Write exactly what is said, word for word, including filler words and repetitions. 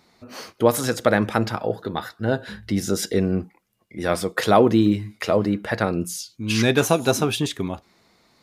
Du hast es jetzt bei deinem Panther auch gemacht, ne? Dieses in, ja, so cloudy, cloudy Patterns. Nee, das habe das hab ich nicht gemacht.